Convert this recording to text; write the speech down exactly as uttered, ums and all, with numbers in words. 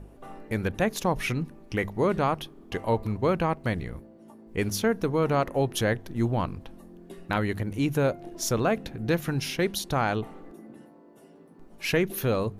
In the text option, click Word Art to open Word Art menu. Insert the Word Art object you want. Now you can either select different shape style, shape fill,